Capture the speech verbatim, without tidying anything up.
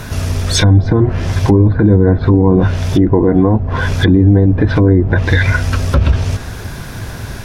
Samson pudo celebrar su boda y gobernó felizmente sobre Inglaterra.